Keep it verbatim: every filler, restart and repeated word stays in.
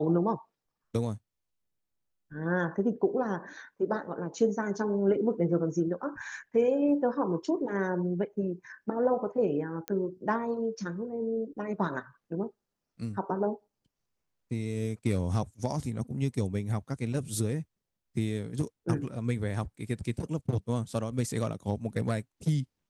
đúng không? Đúng rồi. À, thế thì cũng là thì bạn gọi là chuyên gia trong lĩnh vực này rồi còn gì nữa. Thế tớ hỏi một chút là vậy thì bao lâu có thể uh, từ đai trắng lên đai vàng à, đúng không? Ừ. Học bao lâu? Thì kiểu học võ thì nó cũng như kiểu mình học các cái lớp dưới ấy. Thì ví dụ học, ừ. mình phải học cái kiến thức lớp một đúng không? Sau đó mình sẽ gọi là có một cái bài thi